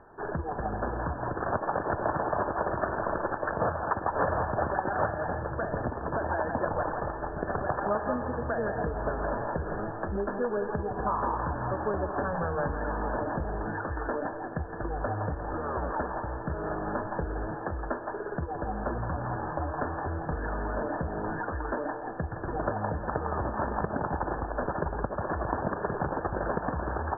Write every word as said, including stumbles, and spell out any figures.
Welcome to the staircase program. Make your way to the top before the timer runs out.